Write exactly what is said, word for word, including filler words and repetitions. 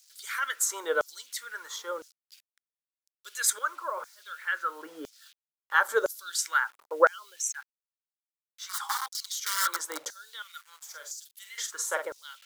If you haven't seen it, I've linked to it in the show notes. But this one girl, Heather, has a lead after the first lap, around the second. She's holding strong as they turn down the home stretch to finish the second lap.